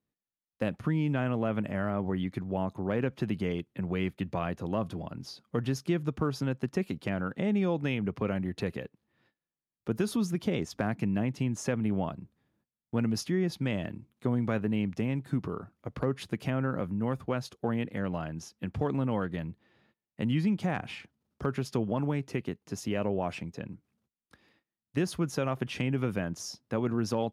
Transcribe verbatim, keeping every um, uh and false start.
That pre nine eleven era where you could walk right up to the gate and wave goodbye to loved ones, or just give the person at the ticket counter any old name to put on your ticket. But this was the case back in nineteen seventy-one, when a mysterious man going by the name Dan Cooper approached the counter of Northwest Orient Airlines in Portland, Oregon, and using cash, purchased a one-way ticket to Seattle, Washington. This would set off a chain of events that would result